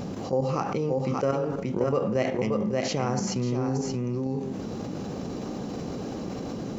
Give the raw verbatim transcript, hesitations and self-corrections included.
Ho Hak Ean Peter, Robert Black, and Chia Hsing Lu.